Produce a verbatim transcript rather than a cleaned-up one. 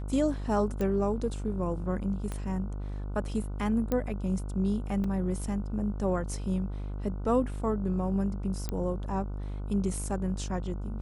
still held the loaded revolver in his hand, but his anger against me and my resentment towards him had both for the moment been swallowed up in this sudden tragedy.